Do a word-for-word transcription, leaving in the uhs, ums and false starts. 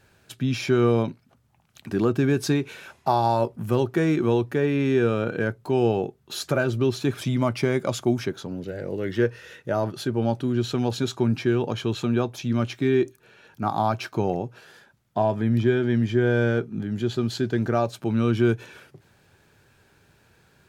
spíš tyhle ty věci a velký, velký jako stres byl z těch přijímaček a zkoušek samozřejmě, jo. Takže já si pamatuju, že jsem vlastně skončil a šel jsem dělat přijímačky na Ačko a vím, že, vím, že, vím, že jsem si tenkrát vzpomněl, že